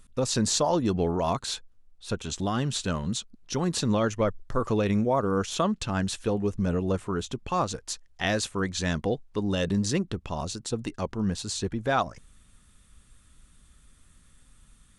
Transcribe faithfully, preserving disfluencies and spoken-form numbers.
Thus, in soluble rocks, such as limestones, joints enlarged by percolating water are sometimes filled with metalliferous deposits, as, for example, the lead and zinc deposits of the upper Mississippi Valley.